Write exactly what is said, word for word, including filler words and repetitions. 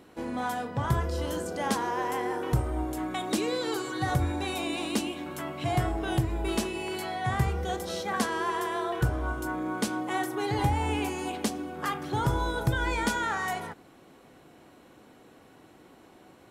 My watch's dial, and you love me, helping me like a child. As we lay, I close my eyes.